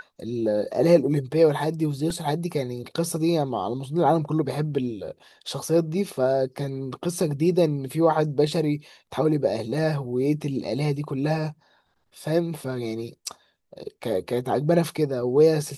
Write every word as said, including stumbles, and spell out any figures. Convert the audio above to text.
الآلهة الأولمبية والحاجات دي وزيوس والحاجات دي، كان القصة دي يعني على مستوى العالم كله بيحب الشخصيات دي، فكان قصة جديدة إن في واحد بشري تحاول يبقى إله ويقتل الآلهة دي كلها. فاهم؟ فيعني ك- كانت عجبانة في كده، وهي